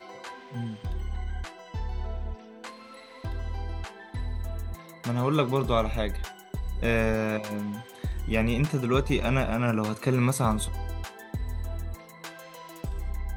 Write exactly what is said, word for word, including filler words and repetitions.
إمم. ما أنا هاقول لك برضه على حاجة، آمم، يعني أنت دلوقتي أنا أنا لو هاتكلم مثلًا عن ص